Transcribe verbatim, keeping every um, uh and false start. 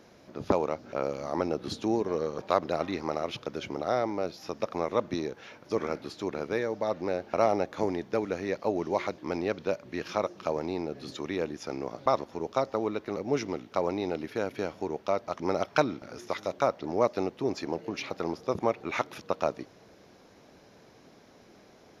الثورة عملنا دستور تعبنا عليه ما نعرفش قداش من عام، صدقنا الربي ضر الدستور هذايا، وبعد ما رانا كون الدولة هي أول واحد من يبدأ بخرق قوانين الدستورية اللي سنوها. بعض الخروقات ولكن مجمل القوانين اللي فيها فيها خروقات من أقل استحقاقات المواطن التونسي، ما نقولش حتى المستثمر، الحق في التقاضي.